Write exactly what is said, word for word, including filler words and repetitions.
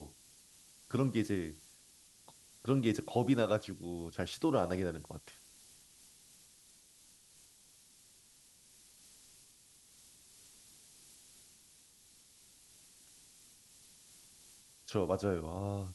그런 게 이제 그런 게 이제 겁이 나가지고 잘 시도를 안 하게 되는 것 같아. 저 맞아요. 아,